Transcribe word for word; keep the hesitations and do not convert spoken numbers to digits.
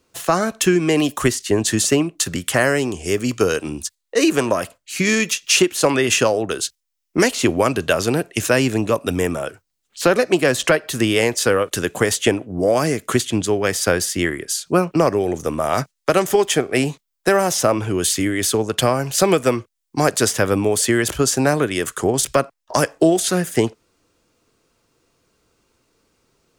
Far too many Christians who seem to be carrying heavy burdens, even like huge chips on their shoulders. Makes you wonder, doesn't it, if they even got the memo? So let me go straight to the answer to the question, why are Christians always so serious? Well, not all of them are, but unfortunately, there are some who are serious all the time. Some of them might just have a more serious personality, of course, but I also think